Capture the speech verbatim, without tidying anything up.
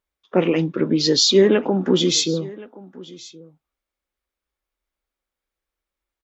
per la improvisació i la composició.